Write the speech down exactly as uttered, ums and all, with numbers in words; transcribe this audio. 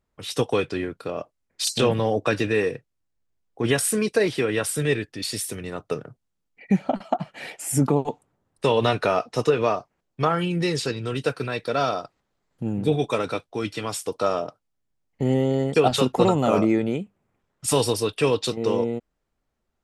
一声というか、主うん。張のおかげで、こう休みたい日は休めるっていうシステムになったのよ。すご。と、なんか、例えば、満員電車に乗りたくないから、うん。午後から学校行きますとか、えー、あ、そ今日ちょっれコロナを理となんか、由に？そうそうそう、今日ちょっとえー、